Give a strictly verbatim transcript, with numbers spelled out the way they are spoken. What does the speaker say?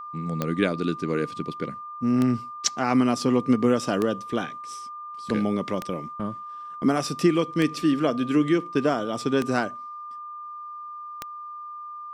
Mona, du grävde lite i vad det är för typ av spelare. Mm. Ja, men alltså låt mig börja så här. Red flags. Som okay. många pratar om. Ja. Ja, men alltså tillåt mig tvivla. Du drog ju upp det där. Alltså det här.